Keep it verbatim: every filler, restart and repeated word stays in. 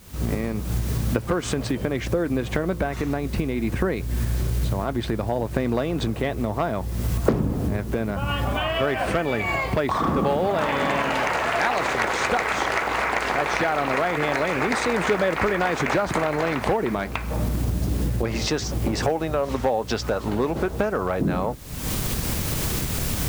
and the first since he finished third in this tournament back in nineteen eighty-three. So obviously the Hall of Fame lanes in Canton, Ohio have been a very friendly place to bowl, and Allison stuffs that shot on the right-hand lane, and he seems to have made a pretty nice adjustment on lane forty, Mike. Well, he's just, he's holding on to the ball just that little bit better right now.